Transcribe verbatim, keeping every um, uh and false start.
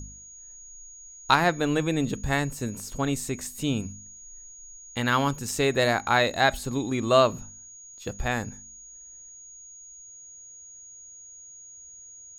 I have been living in Japan since twenty sixteen, and I want to say that I absolutely love Japan.